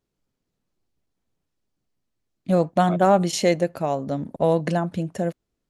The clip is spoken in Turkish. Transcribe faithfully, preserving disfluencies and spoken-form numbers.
Yok, ben daha bir şeyde kaldım. O glamping tarafı